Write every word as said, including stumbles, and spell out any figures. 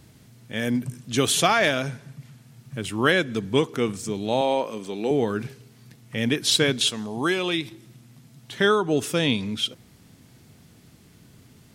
And Josiah has read the book of the law of the Lord, and it said some really terrible things